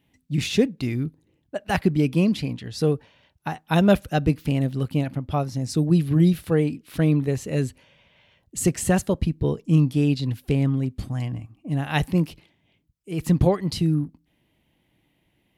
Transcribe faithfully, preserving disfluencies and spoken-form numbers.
you should do, that, that could be a game changer. So I, I'm a, a big fan of looking at it from positive stance. So we've reframed this as successful people engage in family planning. And I, I think it's important to